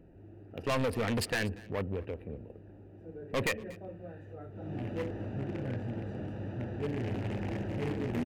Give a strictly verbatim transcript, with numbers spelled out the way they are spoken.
as long as you understand what we are talking about. Okay.